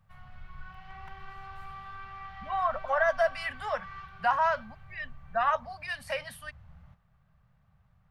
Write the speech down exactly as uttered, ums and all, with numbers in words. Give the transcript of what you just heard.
Dur, orada bir dur. Daha bugün, daha bugün seni suya